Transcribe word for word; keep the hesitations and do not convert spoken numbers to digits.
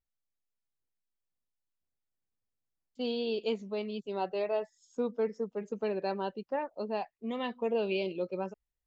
Sí, es buenísima, de verdad, es súper, súper, súper dramática. O sea, no me acuerdo bien lo que pasa,